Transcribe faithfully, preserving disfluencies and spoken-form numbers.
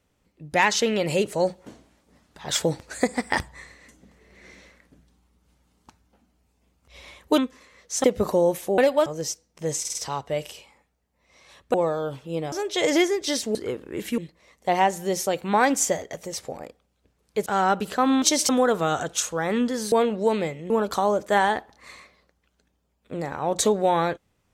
bashing and hateful. Bashful. Well, typical for what it was this this topic. Or, you know, it isn't just, it isn't just if you that has this like mindset at this point. It's uh become just somewhat of a, a trend as one woman, you want to call it that, now to want